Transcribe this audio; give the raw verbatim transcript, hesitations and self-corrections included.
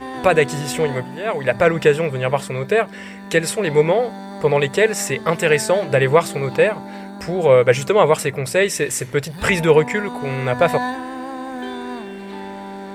pas d'acquisition immobilière, où il n'a pas l'occasion de venir voir son notaire, quels sont les moments pendant lesquels c'est intéressant d'aller voir son notaire pour euh, bah justement avoir ses conseils, ces, cette petite prise de recul qu'on n'a pas forcément.